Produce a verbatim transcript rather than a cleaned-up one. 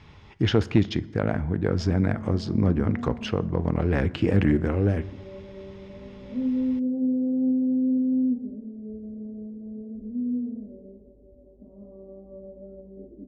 És az kétségtelen, hogy a zene az nagyon kapcsolatban van a lelki erővel, a lelki.